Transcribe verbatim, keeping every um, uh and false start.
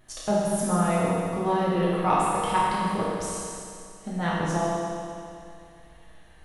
of a smile glided across the captain's lips, and that was all.